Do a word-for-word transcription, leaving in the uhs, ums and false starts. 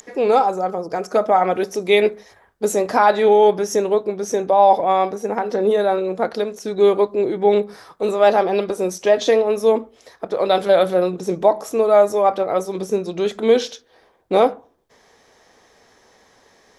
Ne? Also einfach so ganz Körper einmal durchzugehen. Bisschen Cardio, bisschen Rücken, bisschen Bauch, äh, bisschen Hanteln hier, dann ein paar Klimmzüge, Rückenübungen und so weiter. Am Ende ein bisschen Stretching und so. Habt ihr, und dann vielleicht, vielleicht ein bisschen Boxen oder so. Habt dann alles so ein bisschen so durchgemischt. Ne?